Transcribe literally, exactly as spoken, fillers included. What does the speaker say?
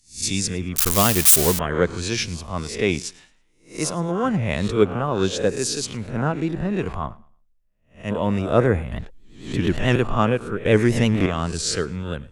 These may be provided for by requisitions upon the states, is on the one hand to acknowledge that this system cannot be depended upon, and on the other hand, to depend upon it for everything beyond a certain limit.